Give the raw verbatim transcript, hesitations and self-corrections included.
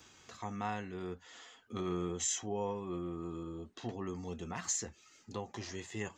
mal euh, euh, soit euh, pour le mois de mars. Donc je vais faire